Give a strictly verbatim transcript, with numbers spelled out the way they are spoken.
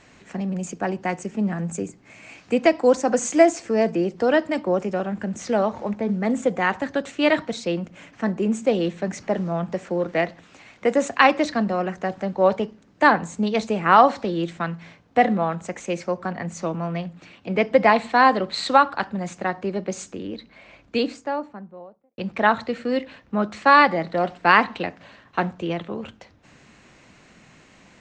van die munisipaliteit se finansies. Die tekort sal beslis voortduur totdat Nugati daarin kan slaag om ten minste dertig tot veertig persent van diensteheffings per maand te vorder. Dit is uiters skandalig dat Nugati tans nie eers die helfte hiervan per maand suksesvol kan insamel nie. En dit bedui verder op swak administratiewe bestuur. Diefstal van water en kragtoevoer moet verder daadwerklik hanteer word.